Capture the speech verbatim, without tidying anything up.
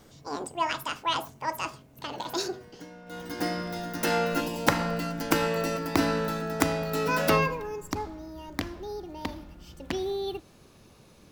and real life stuff, whereas the old stuff is kind of embarrassing.